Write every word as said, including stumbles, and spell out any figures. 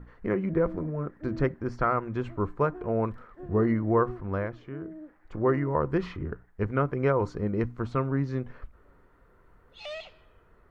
you know, you definitely want to take this time and just reflect on where you were from last year to where you are this year, if nothing else. And if for some reason